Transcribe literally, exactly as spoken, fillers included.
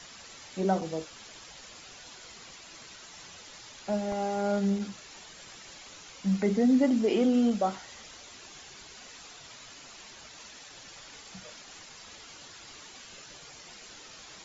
يلخبط. أم، بتنزل بإيه البحر؟